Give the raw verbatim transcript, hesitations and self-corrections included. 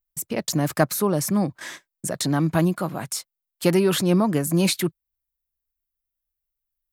Bezpieczne w kapsule snu. Zaczynam panikować. Kiedy już nie mogę znieść